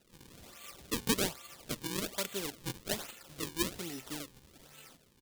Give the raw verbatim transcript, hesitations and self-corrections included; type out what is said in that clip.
Esta era la primera parte del podcast del viaje en el tiempo.